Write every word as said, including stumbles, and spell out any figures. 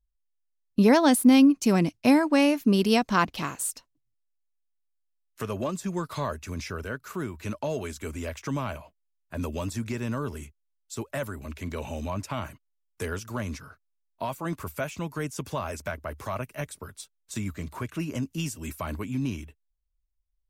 You're listening to an Airwave Media Podcast. For the ones who work hard to ensure their crew can always go the extra mile, and the ones who get in early so everyone can go home on time, there's Grainger, offering professional-grade supplies backed by product experts so you can quickly and easily find what you need.